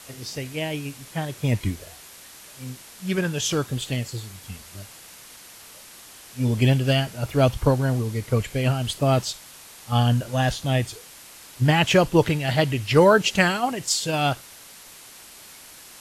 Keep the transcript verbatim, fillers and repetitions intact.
that you say, yeah, you, you kind of can't do that. I mean, even in the circumstances of the team. But we will get into that uh, throughout the program. We will get Coach Boeheim's thoughts on last night's matchup. Looking ahead to Georgetown, it's uh,